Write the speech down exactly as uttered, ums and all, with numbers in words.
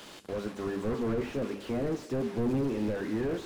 Was it the reverberation of the cannon still booming in their ears?